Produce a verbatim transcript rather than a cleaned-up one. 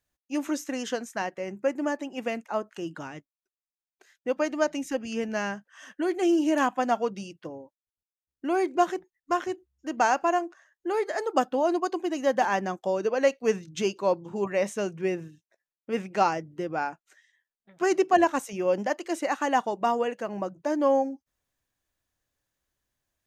yung frustrations natin puwede nating i-vent out kay God. 'Di ba puwede nating sabihin na, "Lord nahihirapan ako dito. Lord bakit bakit" 'di ba parang, "Lord ano ba 'to? Ano ba 'tong pinagdadaanan ko?" 'Di ba like with Jacob who wrestled with with God 'di ba? Puwede pala kasi yun, dati kasi akala ko bawal kang magtanong